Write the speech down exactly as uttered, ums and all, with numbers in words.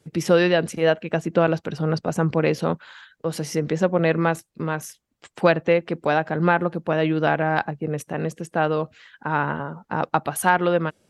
episodio de ansiedad, que casi todas las personas pasan por eso. O sea, si se empieza a poner más, más fuerte, que pueda calmarlo, que pueda ayudar a, a quien está en este estado a, a, a pasarlo de manera